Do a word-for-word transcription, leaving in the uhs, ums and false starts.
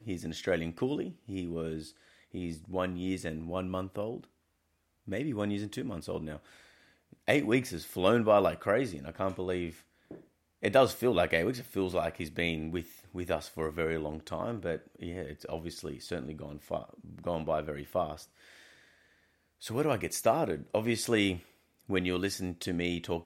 He's an Australian coolie. He was, he's one years and one month old. Maybe one years and two months old now. Eight weeks has flown by like crazy, and I can't believe... It does feel like eight weeks. It feels like he's been with, with us for a very long time, but yeah, it's obviously certainly gone far, gone by very fast. So where do I get started? Obviously, when you're listening to me talk